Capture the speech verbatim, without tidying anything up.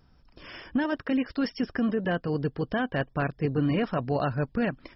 Нават калі хтосьці з кандыдатаў у дэпутаты ад партыі бэ эн эф або а гэ пэ